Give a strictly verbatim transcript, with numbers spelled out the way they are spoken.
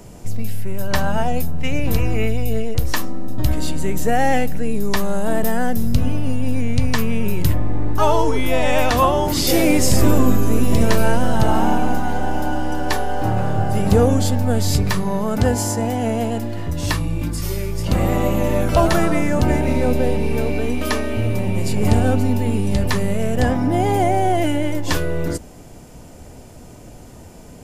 Makes me feel like this, 'cause she's exactly what I need. Oh yeah, oh she's soothing like the ocean rushing on the sand. She takes care of, oh baby, oh baby, oh baby, oh baby, and she helps me be a better man.